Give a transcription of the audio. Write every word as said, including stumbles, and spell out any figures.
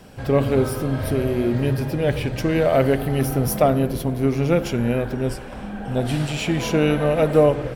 Trochę z tym, między tym, jak się czuję, a w jakim jestem stanie, to są dwie różne rzeczy, nie? Natomiast na dzień dzisiejszy, no Edo